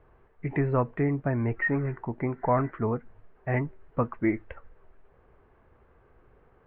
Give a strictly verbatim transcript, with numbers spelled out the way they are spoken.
It is obtained by mixing and cooking corn flour and buckwheat.